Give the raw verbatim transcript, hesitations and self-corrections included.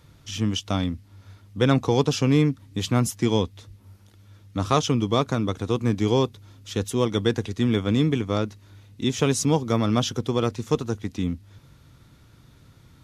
שישים ושתיים. בין המקורות השונים ישנן סתירות. מאחר שמדובר כאן בהקלטות נדירות שיצאו על גבי תקליטים לבנים בלבד, אי אפשר לסמוך גם על מה שכתוב על עטיפות התקליטים.